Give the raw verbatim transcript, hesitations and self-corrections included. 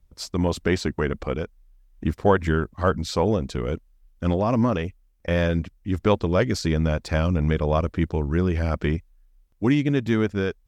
It's the most basic way to put it. You've poured your heart and soul into it and a lot of money, and you've built a legacy in that town and made a lot of people really happy. What are you going to do with it